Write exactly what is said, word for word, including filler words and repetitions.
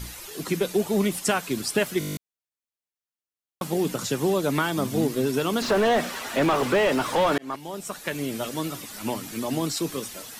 הוא, קיבל, הוא, הוא נפצע, כאילו, סטף לי... עברו, תחשבו רגע מה הם עברו, וזה לא משנה, הם הרבה, נכון, הם המון שחקנים, המון, המון, הם המון סופרסטאר.